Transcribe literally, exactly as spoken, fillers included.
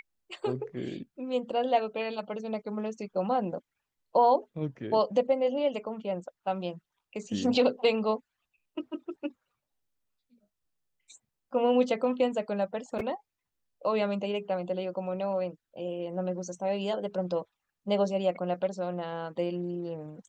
okey, mientras le hago creer a la persona que me lo estoy tomando. O, okey, o depende del nivel de confianza también, que si sí, yo tengo como mucha confianza con la persona, obviamente directamente le digo como no, ven, eh, no me gusta esta bebida, de pronto negociaría con la persona del,